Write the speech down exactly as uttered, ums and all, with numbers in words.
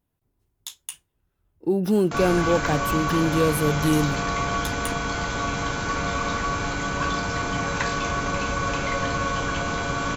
Ugwu nke mbụ kacha ugwu ndị ọzọ dị elu.